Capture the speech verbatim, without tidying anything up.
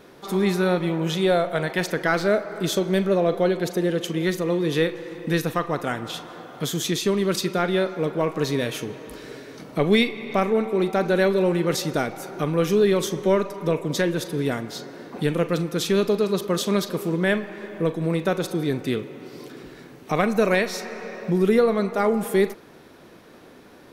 Estudis de biologia en aquesta casa i soc membre de la colla Castellera-Xoriguers de la U D G des de fa quatre anys, associació universitària la qual presideixo. Avui parlo en qualitat d'hereu de la universitat, amb l'ajuda i el suport del Consell d'Estudiants i en representació de totes les persones que formem la comunitat estudiantil. Abans de res, voldria lamentar un fet